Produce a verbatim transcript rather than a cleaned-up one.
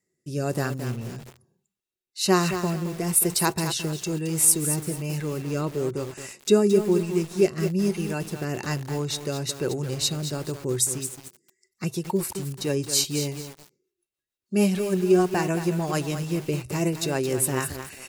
یادم نمیاد. شهربانو دست چپش را جلوی صورت مهرولیا برد و جای بریدگی عمیقی را که بر انگشت داشت به او نشان داد و پرسید: اگه گفتیم جای چیه؟ مهرولیا برای معاینه بهتر جای زخم